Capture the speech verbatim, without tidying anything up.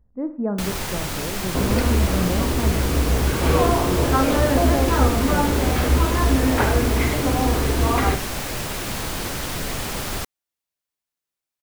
This youngest daughter was